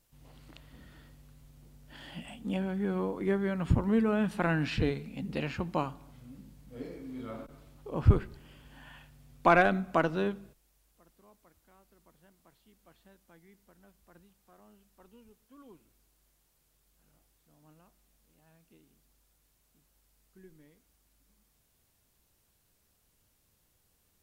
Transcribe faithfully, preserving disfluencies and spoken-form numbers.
Il y avait, il y avait une formule en français, intéresse pas. Per un, per deux, per trois, per quatre, per cinc, per six, per sept, per huit, per neuf, per dix, per onze, per douze, Toulouse. Alors, à ce moment-là, il y a un qui plumait.